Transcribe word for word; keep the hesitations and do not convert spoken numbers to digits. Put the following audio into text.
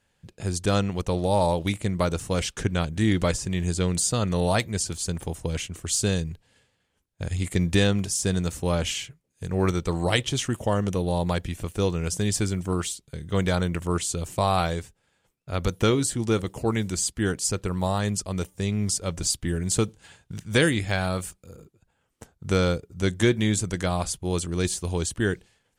has done what the law, weakened by the flesh, could not do by sending his own Son, the likeness of sinful flesh, and for sin. Uh, he condemned sin in the flesh in order that the righteous requirement of the law might be fulfilled in us. Then he says in verse, uh, going down into verse uh, five, uh, but those who live according to the Spirit set their minds on the things of the Spirit. And so there you have uh, the the good news of the gospel as it relates to the Holy Spirit.